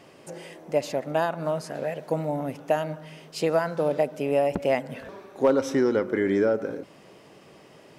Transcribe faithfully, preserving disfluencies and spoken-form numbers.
de ayornarnos, a ver cómo están llevando la actividad de este año. ¿Cuál ha sido la prioridad